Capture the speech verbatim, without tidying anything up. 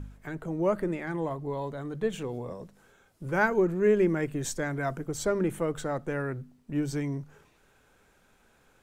and can work in the analog world and the digital world. That would really make you stand out, because so many folks out there are using